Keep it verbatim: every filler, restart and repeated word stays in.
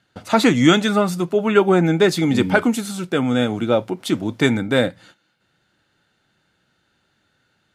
사실 유현진 선수도 뽑으려고 했는데 지금 이제 음. 팔꿈치 수술 때문에 우리가 뽑지 못했는데